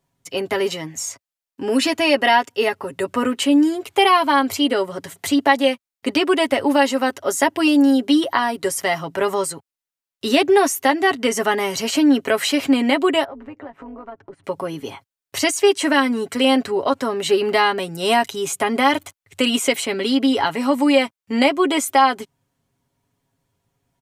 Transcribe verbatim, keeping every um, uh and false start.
intelligence. Můžete je brát i jako doporučení, která vám přijdou vhod v případě, kdy budete uvažovat o zapojení B I do svého provozu. Jedno standardizované řešení pro všechny nebude obvykle fungovat uspokojivě. Přesvědčování klientů o tom, že jim dáme nějaký standard, který se všem líbí a vyhovuje, nebude stát